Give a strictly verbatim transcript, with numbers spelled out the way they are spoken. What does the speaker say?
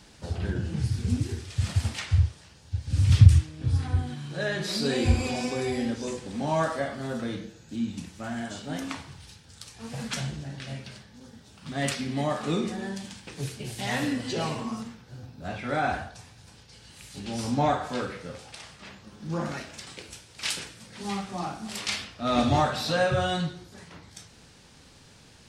Let's see. It's going to be in the book of Mark. That one will be easy to find, I think. Matthew, Mark, Luke, and John. That's right. We're going to Mark first, though. Right. Mark what? Uh, Mark seven.